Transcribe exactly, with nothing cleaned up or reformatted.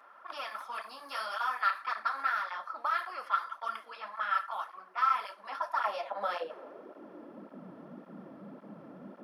เรียนคนยิ่งเยอะเรานัดกันตั้งนานแล้วคือบ้านกูอยู่ฝั่งทนกูยังมาก่อนมึงได้เลยกูไม่เข้าใจอะทำไม